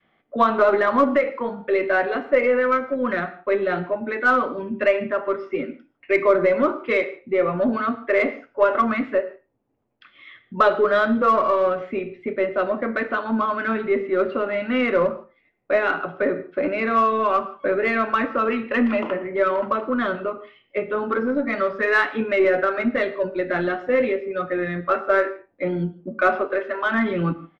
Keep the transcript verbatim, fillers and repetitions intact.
Cuando hablamos de completar la serie de vacunas, pues la han completado un treinta por ciento. Recordemos que llevamos unos tres, cuatro meses vacunando, oh, si, si pensamos que empezamos más o menos el dieciocho de enero, pues a fe, enero, a febrero, marzo, abril, tres meses llevamos vacunando. Esto es un proceso que no se da inmediatamente al completar la serie, sino que deben pasar en un caso tres semanas y en otro